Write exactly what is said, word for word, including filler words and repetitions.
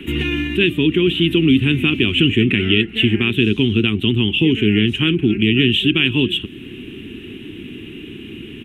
在佛州西棕榈滩发表胜选感言，七十八岁的共和党总统候选人川普连任失败后